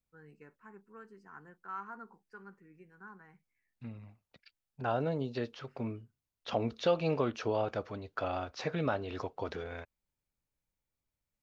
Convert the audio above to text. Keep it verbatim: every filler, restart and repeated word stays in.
이게 팔이 부러지지 않을까 하는 걱정은 들기는 하네. 음, 나는 이제 조금 정적인 걸 좋아하다 보니까 책을 많이 읽었거든.